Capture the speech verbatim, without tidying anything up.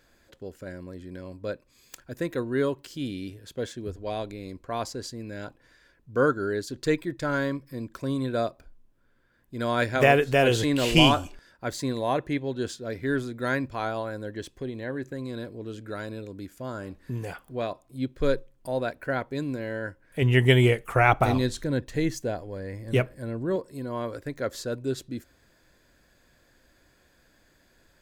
multiple families, you know. But I think a real key, especially with wild game, processing that burger, is to take your time and clean it up. You know, I have that, that I've is seen a, key. a lot. I've seen a lot of people just like, here's the grind pile, and they're just putting everything in it. We'll just grind it; it'll be fine. No. Well, you put all that crap in there, and you're going to get crap out, and it's going to taste that way. And, yep. And a real, you know, I think I've said this before.